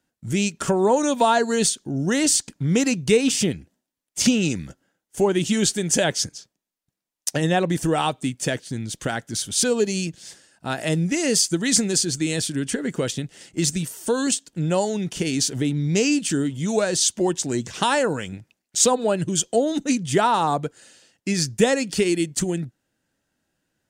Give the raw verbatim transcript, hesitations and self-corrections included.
the coronavirus risk mitigation team for the Houston Texans. And that'll be throughout the Texans practice facility. Uh, and this, the reason this is the answer to a trivia question, is the first known case of a major U S sports league hiring someone whose only job is dedicated to